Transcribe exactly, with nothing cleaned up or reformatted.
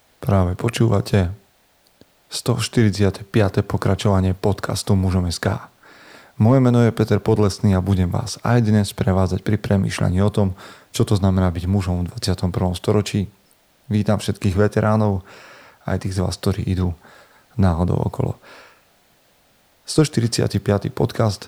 Práve počúvate stoštyridsiate piate pokračovanie podcastu Mužom bodka es ká. Moje meno je Peter Podlesný a budem vás aj dnes prevádzať pri premýšľaní o tom, čo to znamená byť mužom v dvadsiatom prvom storočí. Vítam všetkých veteránov, aj tých z vás, ktorí idú náhodou okolo. stoštyridsiaty piaty podcast,